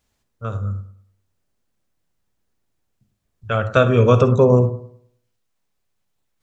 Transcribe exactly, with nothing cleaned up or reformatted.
हाँ हाँ। डांटता भी होगा तुमको वो।